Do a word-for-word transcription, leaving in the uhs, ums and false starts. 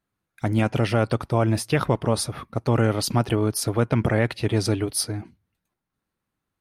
Они отражают актуальность тех вопросов, которые рассматриваются в этом проекте резолюции.